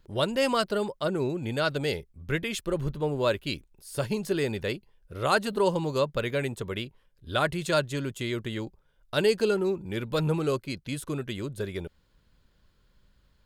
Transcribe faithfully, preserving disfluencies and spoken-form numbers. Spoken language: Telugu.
వందేమాతరం అను నినాదమే బ్రిటిష్ ప్రభుత్వము వారికి సహించలేనిదై రాజద్రోహముగా పరిగణించబడి లాఠీచార్జీలు చేయుటయు అనేకులను నిర్బంధములోకి తీసుకొనుటయు జరిగెను.